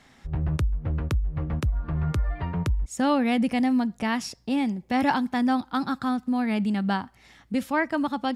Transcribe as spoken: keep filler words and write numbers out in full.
So, ready ka na mag-cash in. Pero ang tanong, ang account mo ready na ba? Before ka makapag